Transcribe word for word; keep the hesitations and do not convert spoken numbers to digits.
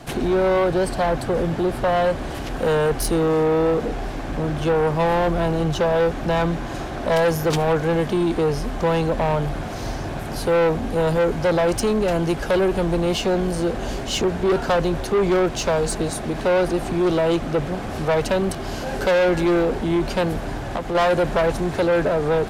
You just have to amplify uh, to your home and enjoy them as the modernity is going on. So uh, the lighting and the color combinations should be according to your choices, because if you like the brightened colored, you you can apply the brightened colored, or